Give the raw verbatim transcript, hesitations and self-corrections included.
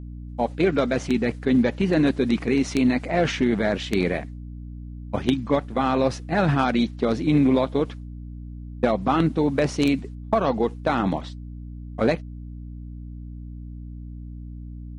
a Példabeszédek könyve tizenötödik részének első versére. A higgadt válasz elhárítja az indulatot, de a bántó beszéd haragot támaszt. A leg